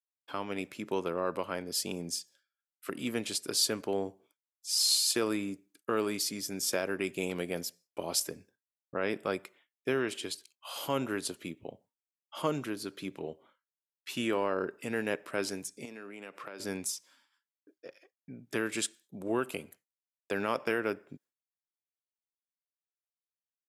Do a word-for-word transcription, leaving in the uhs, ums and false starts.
how many people there are behind the scenes for even just a simple, silly early season Saturday game against Boston, right? Like there is just hundreds of people, hundreds of people, P R, internet presence, in-arena presence. They're just working. They're not there to